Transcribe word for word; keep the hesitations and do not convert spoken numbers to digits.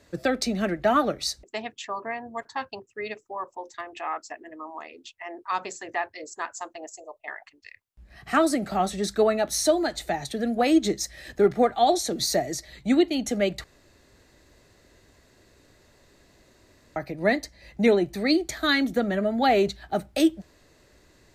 for thirteen hundred dollars. If they have children, we're talking three to four full-time jobs at minimum wage. And obviously that is not something a single parent can do. Housing costs are just going up so much faster than wages. The report also says you would need to make market rent nearly three times the minimum wage of eight